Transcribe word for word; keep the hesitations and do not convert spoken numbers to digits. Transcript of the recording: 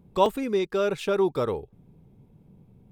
coffee maker શરૂ કરો